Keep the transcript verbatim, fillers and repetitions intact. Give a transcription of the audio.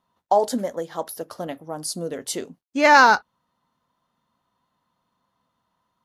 ultimately helps the clinic run smoother too. Yeah.